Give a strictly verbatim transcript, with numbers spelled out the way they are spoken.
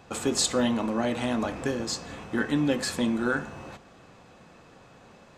the fifth string on the right hand like this, your index finger